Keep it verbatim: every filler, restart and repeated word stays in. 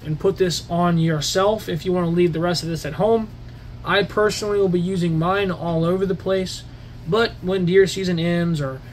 and put this on yourself if you want to leave the rest of this at home. I personally will be using mine all over the place, but when deer season ends or